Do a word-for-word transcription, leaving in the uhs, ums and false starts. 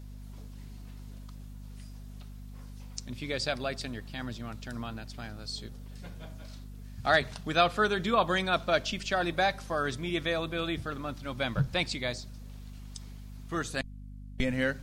And if you guys have lights on your cameras, you want to turn them on, that's fine. Let's do. All right. Without further ado, I'll bring up uh, Chief Charlie Beck for his media availability for the month of November. Thanks, you guys. First, thank you for being here.